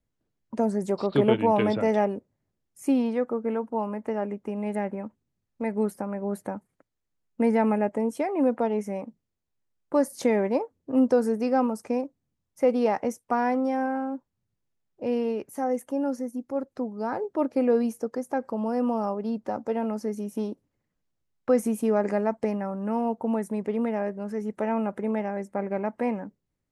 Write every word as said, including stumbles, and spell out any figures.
Entonces yo creo que lo Súper puedo meter interesante. al, sí, yo creo que lo puedo meter al itinerario. Me gusta, me gusta. Me llama la atención y me parece, pues, chévere. Entonces digamos que sería España, eh, ¿sabes qué? No sé si Portugal, porque lo he visto que está como de moda ahorita, pero no sé si sí, pues si sí valga la pena o no. Como es mi primera vez, no sé si para una primera vez valga la pena.